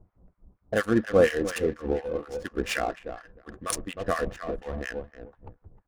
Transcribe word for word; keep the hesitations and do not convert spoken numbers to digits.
Every player is capable of a super shot, which must be charged beforehand.